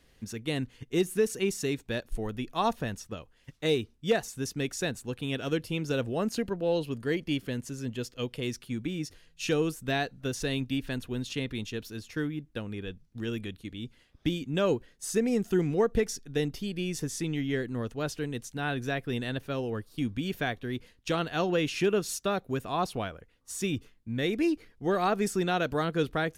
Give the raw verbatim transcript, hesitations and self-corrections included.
Again, is this a safe bet for the offense, though? A, yes, this makes sense. Looking at other teams that have won Super Bowls with great defenses and just okay's Q Bs shows that the saying defense wins championships is true. You don't need a really good Q B. B, no, Simeon threw more picks than T Ds his senior year at Northwestern. It's not exactly an N F L or Q B factory. John Elway should have stuck with Osweiler. C, maybe? We're obviously not at Broncos practice